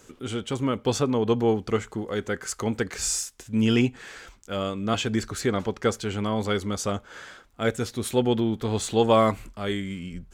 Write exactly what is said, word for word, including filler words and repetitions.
že čo sme poslednou dobou trošku aj tak skontextnili uh, naše diskusie na podcaste, že naozaj sme sa aj cez tú slobodu toho slova, aj